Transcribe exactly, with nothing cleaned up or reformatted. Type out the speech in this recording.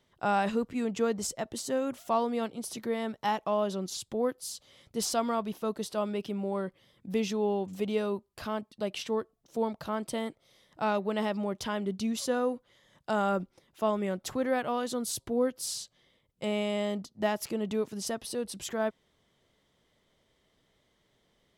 Uh, I hope you enjoyed this episode. Follow me on Instagram at All Eyes on Sports. This summer I'll be focused on making more visual video, con- like short form content uh, when I have more time to do so. Uh, follow me on Twitter at All Eyes on Sports. And that's going to do it for this episode. Subscribe.